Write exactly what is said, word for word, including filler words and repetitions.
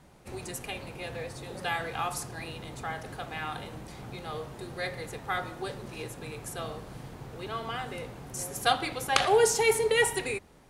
We just came together as Jewel's Diary off screen and tried to come out and, you know, do records, it probably wouldn't be as big. So we don't mind it. Some people say, oh, it's Chasing Destiny.